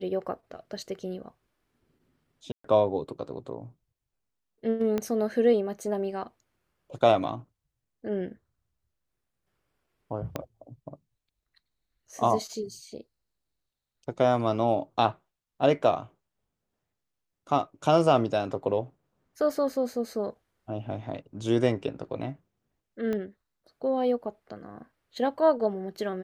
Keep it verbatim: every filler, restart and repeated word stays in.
良かった、私的には。白川郷とかってこと？うん、その古い街並みが。高山？うん。はいはいはいはい。涼あ、しいし。高山の、あ、あれか、か、金沢みたいなところ？そうそうそうそうそはいはいはい。充電器のとこね。う。うん。そこは良かったな。白川郷ももちろん